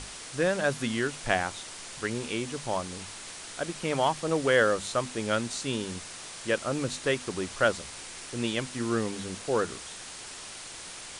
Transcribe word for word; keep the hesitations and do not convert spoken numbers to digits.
Then, as the years passed, bringing age upon me, I became often aware of something unseen, yet unmistakably present, in the empty rooms and corridors.